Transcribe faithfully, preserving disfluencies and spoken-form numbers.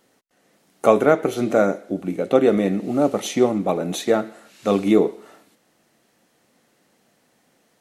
Caldrà presentar obligatòriament una versió en valencià del guió.